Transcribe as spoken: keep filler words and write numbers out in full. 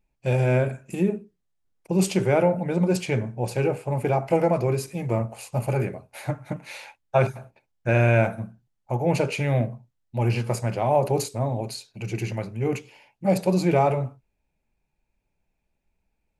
É, e todos tiveram o mesmo destino, ou seja, foram virar programadores em bancos na Faria Lima. Aí, é, alguns já tinham uma origem de classe média alta, outros não, outros de origem mais humilde, mas todos viraram